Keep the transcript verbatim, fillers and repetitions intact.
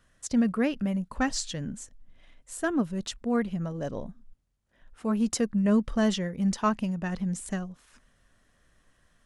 asked him a great many questions, some of which bored him a little, for he took no pleasure in talking about himself.